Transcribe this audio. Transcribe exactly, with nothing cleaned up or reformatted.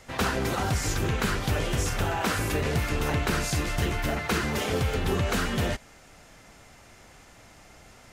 I was replaced by fear. I used to think that the way would